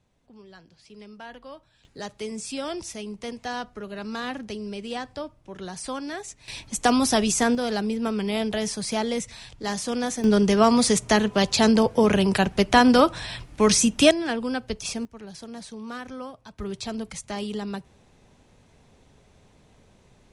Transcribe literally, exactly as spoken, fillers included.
acumulando. Sin embargo, la atención se intenta programar de inmediato por las zonas. Estamos avisando de la misma manera en redes sociales las zonas en donde vamos a estar bachando o reencarpetando, por si tienen alguna petición por la zona, sumarlo, aprovechando que está ahí la máquina.